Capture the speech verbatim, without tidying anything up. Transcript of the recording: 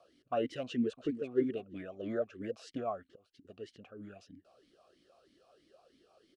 My attention was quickly riveted by a large red star close to the distant horizon.